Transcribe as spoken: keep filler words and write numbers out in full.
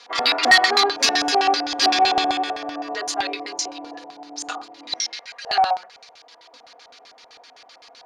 That's how you continue the song. Um,